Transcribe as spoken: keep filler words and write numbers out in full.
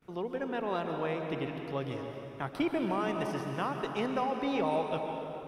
a little bit of metal out of the way to get it to plug in. Now keep in mind, this is not the end-all be-all of